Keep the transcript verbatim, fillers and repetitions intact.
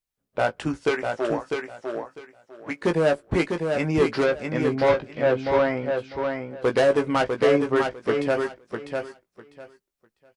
Dot two thirty-four. We could have picked any address in the multicast range, but that is my favorite for test.